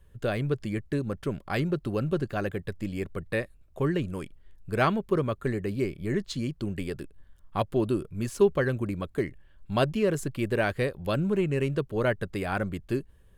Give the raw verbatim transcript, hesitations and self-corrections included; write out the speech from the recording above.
ஐம்பத்து எட்டு மற்றும் ஐம்பத்து ஒன்பது காலகட்டத்தில் ஏற்பட்ட கொள்ளை நோய் கிராமப்புற மக்களிடையே எழுச்சியைத் தூண்டியது, அப்போது மிஸோ பழங்குடி மக்கள் மத்திய அரசுக்கு எதிராக வன்முறை நிறைந்த போராட்டத்தை ஆரம்பித்து.